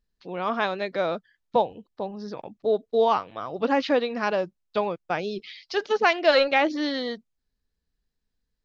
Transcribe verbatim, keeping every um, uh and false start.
然后还有那个蹦蹦是什么波波昂嘛，我不太确定它的中文翻译，就这三个应该是